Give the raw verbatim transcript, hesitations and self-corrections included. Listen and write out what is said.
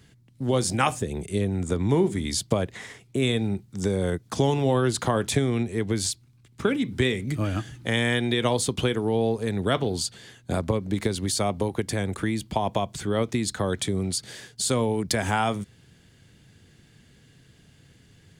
was nothing in the movies, but in the Clone Wars cartoon, it was pretty big. Oh, yeah. And it also played a role in Rebels, uh, but because we saw Bo-Katan Kryze pop up throughout these cartoons. So to have